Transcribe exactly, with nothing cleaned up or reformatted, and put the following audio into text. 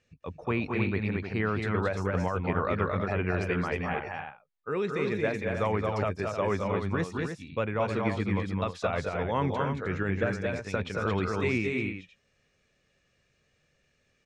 equate any, any care to the rest of the market or other competitors they might have. Early stage investing is always the toughest, it's always the most risky, but it also gives you the most upside for the long term because you're investing at such an early stage.